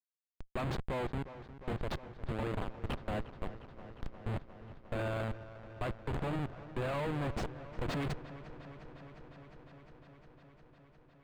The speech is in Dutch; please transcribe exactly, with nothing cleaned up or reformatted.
langsgekomen. Ik was mooi gemaakt. Maar ik begon wel met het